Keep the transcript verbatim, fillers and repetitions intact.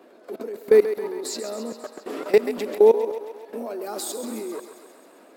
o prefeito Luciano reivindicou um olhar sobre